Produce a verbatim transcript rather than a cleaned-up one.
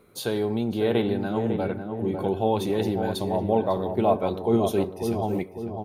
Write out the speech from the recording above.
see ju mingi eriline number, kui kolhoosi esimees oma Molgaga küla pealt koju sõitis ja hommik